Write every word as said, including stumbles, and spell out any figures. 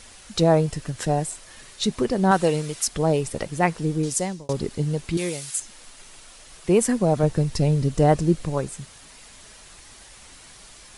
Daring to confess, she put another in its place that exactly resembled it in appearance. This, however, contained a deadly poison.